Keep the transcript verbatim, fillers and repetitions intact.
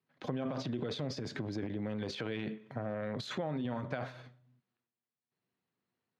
Première partie de l'équation, c'est est-ce que vous avez les moyens de l'assurer en, soit en ayant un taf